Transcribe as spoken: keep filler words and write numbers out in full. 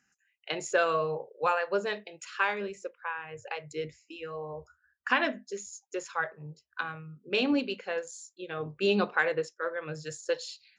And so while I wasn't entirely surprised, I did feel kind of just disheartened, um, mainly because, you know, being a part of this program was just such